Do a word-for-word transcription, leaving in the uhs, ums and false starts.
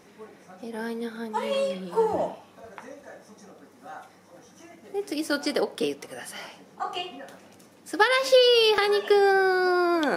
偉いなハニー。で次そっちで オーケー 言ってください。オーケー。素晴らしいハニーくん。